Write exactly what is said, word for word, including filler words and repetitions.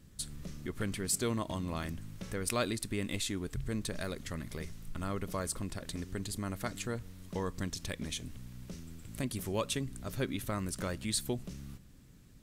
Your printer is still not online. There is likely to be an issue with the printer electronically, and I would advise contacting the printer's manufacturer or a printer technician. Thank you for watching. I hope you found this guide useful.